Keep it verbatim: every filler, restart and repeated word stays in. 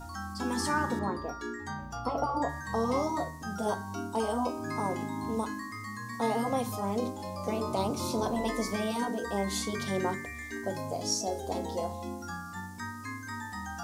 So I'm gonna start out the blanket. I owe all the, I owe, um, my, I owe my friend great thanks. She let me make this video and she came up with this, so thank you.